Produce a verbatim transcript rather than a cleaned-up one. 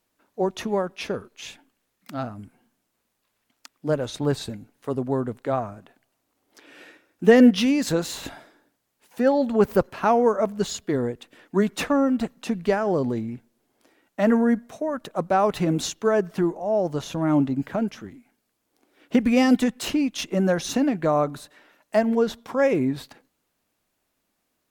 or to our church. Um, let us listen for the word of God. Then Jesus, filled with the power of the Spirit, returned to Galilee, and a report about him spread through all the surrounding country. He began to teach in their synagogues and was praised